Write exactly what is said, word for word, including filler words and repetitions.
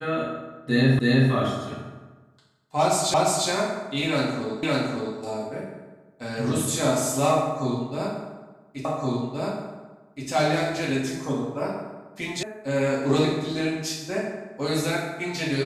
D, D Farsça. Farsça, Farsça İran kolunda, İran kolunda abi. Ee, Rusça Slav kolunda, İtalyan kolunda, İtalyanca Latin kolunda, Fince e, Uralik dillerin içinde. O yüzden Fince diyor.